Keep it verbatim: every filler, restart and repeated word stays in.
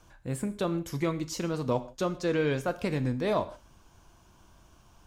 네, 승점 두 경기 치르면서 넉 점째를 쌓게 됐는데요.